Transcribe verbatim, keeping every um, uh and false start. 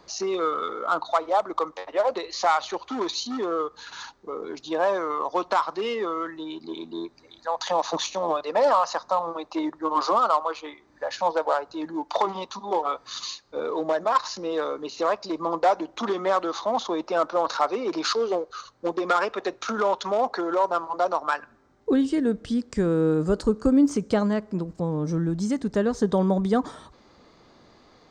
C'est euh, incroyable comme période. Et ça a surtout aussi, euh, euh, je dirais, euh, retardé euh, les, les, les, les entrées en fonction des maires. Hein. Certains ont été élus en juin. Alors moi, j'ai eu la chance d'avoir été élu au premier tour euh, euh, au mois de mars. Mais, euh, mais c'est vrai que les mandats de tous les maires de France ont été un peu entravés et les choses ont, ont démarré peut-être plus lentement que lors d'un mandat normal. Olivier Lepic, euh, votre commune, c'est Carnac. Donc, on, je le disais tout à l'heure, c'est dans le Morbihan.